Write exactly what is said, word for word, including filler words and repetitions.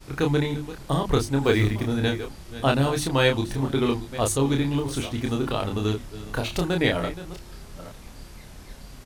Company ആ പ്രശ്നം പരിഹരിക്കുന്നതിന് അനാവശ്യമായ ബുദ്ധിമുട്ടുകളും അസൗകര്യങ്ങളും സൃഷ്ടിക്കുന്നത് കാണുന്നത് കഷ്ടം തന്നെയാണ്.